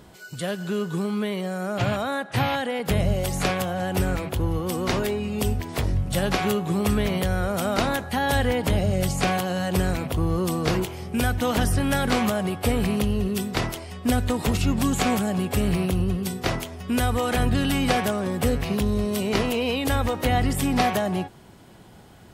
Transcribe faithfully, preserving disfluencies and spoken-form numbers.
जग घूमया थारे जैसा न कोई, जग घूमया थारे जैसा न कोई। न तो हंसना रुमानी कहीं, न तो खुशबू सुहानी कहीं, न वो रंगली यादें देखी, न वो प्यारी सी नादानी।